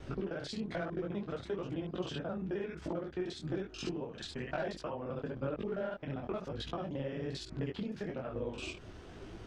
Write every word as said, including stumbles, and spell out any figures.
Sin cambio, mientras que los vientos serán del fuertes del sudoeste. A esta hora la temperatura en la Plaza de España es de quince grados.